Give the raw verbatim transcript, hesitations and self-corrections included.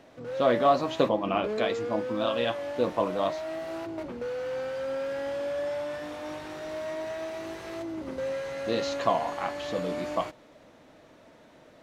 Sorry guys, I've still got my notifications on from earlier. Do apologise. This car absolutely fucking